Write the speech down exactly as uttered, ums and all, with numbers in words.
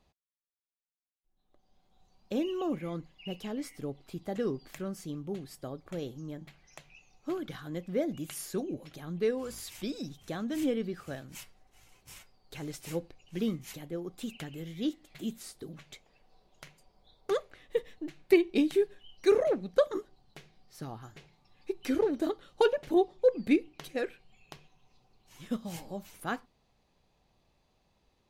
En morgon när Kalle Stropp tittade upp från sin bostad på ängen hörde han ett väldigt sågande och spikande nere vid sjön. Kalle Stropp blinkade och tittade riktigt stort. Det är ju grodan, sa han. Grodan håller på och bygger. Ja, faktiskt.